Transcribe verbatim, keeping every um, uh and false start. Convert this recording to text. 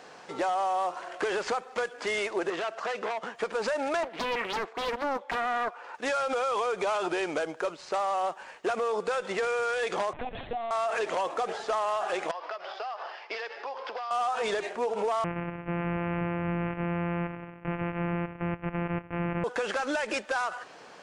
Que je sois petit ou déjà très grand, je peux aimer Dieu, lui offrir mon cœur. Dieu me regardait même comme ça. L'amour de Dieu est grand comme ça, est grand comme ça, est grand comme ça. Il est pour toi, il est pour moi. Que je garde la guitare.